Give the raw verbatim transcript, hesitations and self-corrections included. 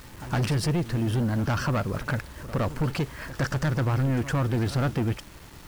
الجزیرې تلویزیون نن دا خبر ورکړ. په راپور کې د قطر د بهرنیو چارو د وزارت د